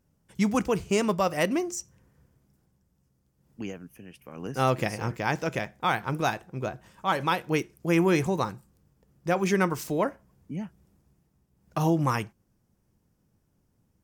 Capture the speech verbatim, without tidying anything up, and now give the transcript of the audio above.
You would put him above Edmonds? We haven't finished our list. Okay, so. okay, I th- okay. All right, I'm glad. I'm glad. All right, my wait, wait, wait, hold on. That was your number four? Yeah. Oh my.